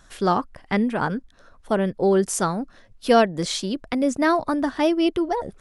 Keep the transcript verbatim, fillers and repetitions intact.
flock and run for an old sow, cured the sheep, and is now on the highway to wealth.